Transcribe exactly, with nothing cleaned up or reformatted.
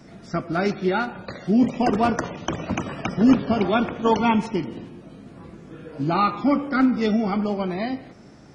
Supply किया food for work food for work programmes के लिए। लाखों टन गेहूं हम लोगों ने